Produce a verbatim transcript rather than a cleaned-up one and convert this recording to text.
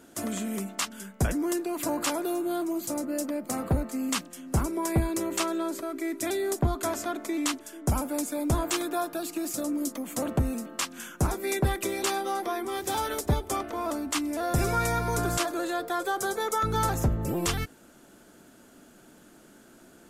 Fugir, tá muito focado, vamos só beber pra curtir. Amanhã não falam, só que tenho pouca sorte. Pra vencer na vida, tens que ser muito forte. A vida que leva vai matar o teu papote. Yeah. De manhã muito cedo já estás a beber bangaço.